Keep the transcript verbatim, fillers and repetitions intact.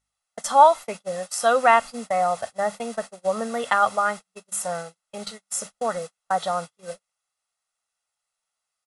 A tall figure, so wrapped in veil that nothing but the womanly outline could be discerned, entered supported by John Hewett.